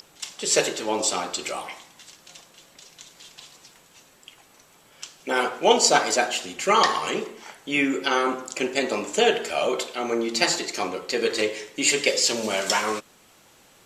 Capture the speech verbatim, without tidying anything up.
Just set it to one side to dry. Now, once that is actually dry, you um, can paint on the third coat, and when you test its conductivity, you should get somewhere around